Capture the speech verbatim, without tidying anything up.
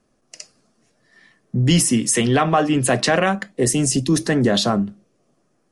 Bizi zein lan baldintza txarrak ezin zituzten jasan.